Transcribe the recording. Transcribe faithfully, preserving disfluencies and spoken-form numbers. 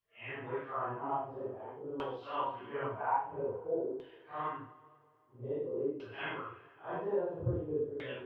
And boyfriend opposite back to the real self, you know, back to the whole, come mid to late September. I'd say that's a pretty good